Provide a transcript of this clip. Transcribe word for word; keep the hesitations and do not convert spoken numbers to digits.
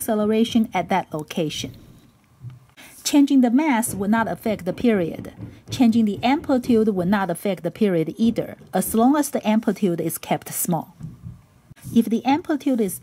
acceleration at that location. Changing the mass would not affect the period. Changing the amplitude would not affect the period either, as long as the amplitude is kept small. If the amplitude is